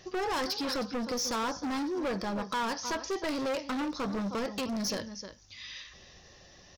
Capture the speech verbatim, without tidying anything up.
और आज की खबरों के साथ मैं हूं वर्दा वकार। सबसे पहले अहम खबरों पर एक नजर।